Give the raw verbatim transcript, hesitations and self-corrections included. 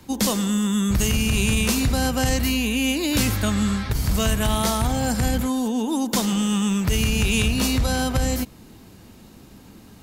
रूपं दैववरीष्टं वराहरूपं दैववरी